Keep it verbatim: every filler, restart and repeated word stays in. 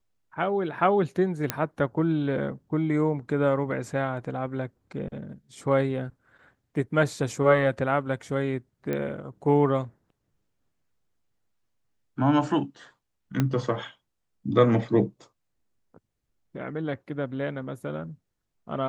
حاول حاول تنزل حتى كل كل يوم كده ربع ساعة تلعب لك آه، شوية، تتمشى شوية تلعب لك شوية آه، كورة. ما هو المفروض. انت صح، ده المفروض. تعمل لك كده بلانة مثلا. انا